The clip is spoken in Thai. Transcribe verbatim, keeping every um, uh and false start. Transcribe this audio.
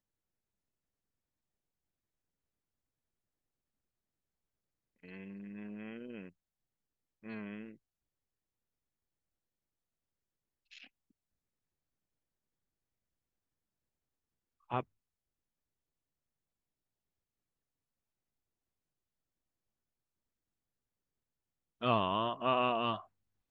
อืมอืมครับอ๋ออ๋ออ๋อ